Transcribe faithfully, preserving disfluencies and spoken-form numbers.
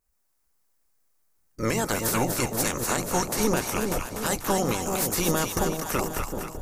Mehr dazu gibt's im Heiko Thema Club. heiko Thema Punkt club